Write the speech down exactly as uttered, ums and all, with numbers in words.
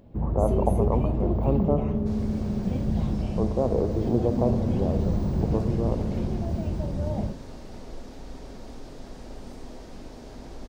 Da ist auch mein Onkel ein Panther. Und ja, der ist mega klein für die Alter, muss man so sagen.